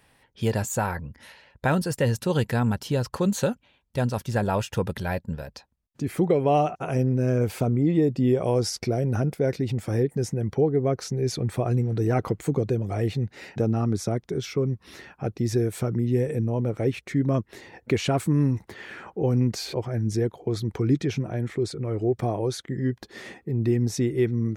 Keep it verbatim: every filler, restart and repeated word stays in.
hier das sagen. Bei uns ist der Historiker Matthias Kunze, der uns auf dieser Lauschtour begleiten wird. Die Fugger war eine Familie, die aus kleinen handwerklichen Verhältnissen emporgewachsen ist und vor allen Dingen unter Jakob Fugger dem Reichen, der Name sagt es schon, hat diese Familie enorme Reichtümer geschaffen und auch einen sehr großen politischen Einfluss in Europa ausgeübt, indem sie eben